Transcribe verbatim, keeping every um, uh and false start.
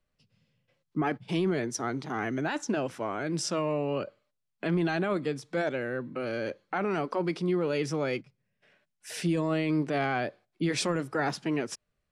my payments on time, and that's no fun. So, I mean, I know it gets better, but I don't know. Colby, can you relate to like feeling that you're sort of grasping at